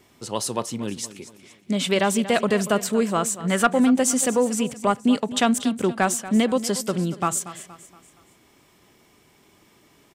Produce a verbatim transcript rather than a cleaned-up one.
s hlasovacími lístky. Než vyrazíte odevzdat svůj hlas, nezapomeňte si sebou vzít platný občanský průkaz nebo cestovní pas.